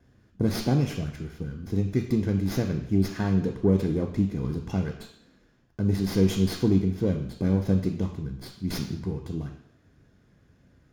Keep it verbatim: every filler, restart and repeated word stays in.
but a Spanish writer affirms that in fifteen twenty-seven he was hanged at Puerto del Pico as a pirate, and this assertion is fully confirmed by authentic documents recently brought to light.